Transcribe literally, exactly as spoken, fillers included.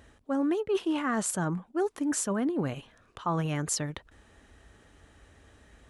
Well, maybe he has some. We'll think so anyway, Polly answered.